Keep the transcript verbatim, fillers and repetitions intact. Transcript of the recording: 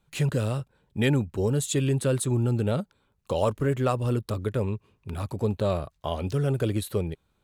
ముఖ్యంగా నేను బోనస్ చెల్లించాల్సి ఉన్నందున కార్పొరేట్ లాభాలు తగ్గటం నాకు కొంత ఆందోళన కలిగిస్తోంది.